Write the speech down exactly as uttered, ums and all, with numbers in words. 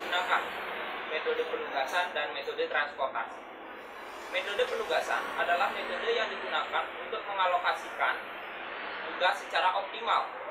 Gunakan metode penugasan dan metode transportasi. Metode penugasan adalah metode yang digunakan untuk mengalokasikan tugas secara optimal